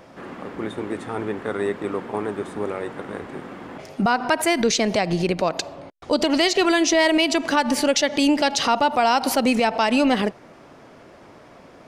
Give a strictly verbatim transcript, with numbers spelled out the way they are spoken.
और पुलिस उनकी छानबीन कर रही है कि लोग कौन है जो सुबह लड़ाई कर रहे थे। बागपत से दुष्यंत त्यागी की रिपोर्ट। उत्तर प्रदेश के बुलंदशहर में जब खाद्य सुरक्षा टीम का छापा पड़ा तो सभी व्यापारियों में हड़कंप